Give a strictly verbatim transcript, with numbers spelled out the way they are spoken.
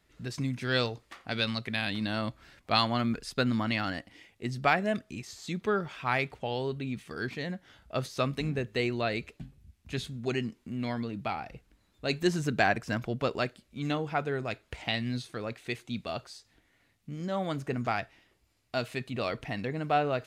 this new drill I've been looking at, you know, but I don't want to spend the money on it, is buy them a super high quality version of something that they like just wouldn't normally buy. Like, this is a bad example, but like, you know how they're like pens for like fifty bucks? No one's gonna buy a fifty dollar pen. They're gonna buy like